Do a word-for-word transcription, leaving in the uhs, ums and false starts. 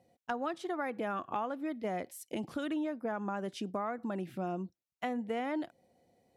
I want you to write down all of your debts, including your grandma that you borrowed money from, and then